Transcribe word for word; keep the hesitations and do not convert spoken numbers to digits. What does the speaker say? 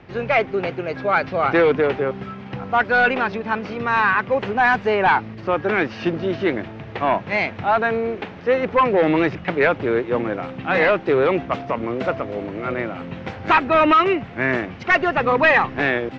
时阵甲伊炖的炖的出来出来。对对对。大哥，你嘛伤贪心嘛，啊，果子哪遐济啦？沙丁是新鲜性的，哦。嘿。啊，咱这一般五毛的是较袂晓钓用的啦，啊，会晓钓的拢十十毛到十五毛安尼啦。十五毛？哎。一摆钓十五尾哦。哎。